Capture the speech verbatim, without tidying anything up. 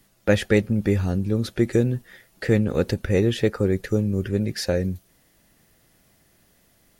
Bei spätem Behandlungsbeginn können orthopädische Korrekturen notwendig sein.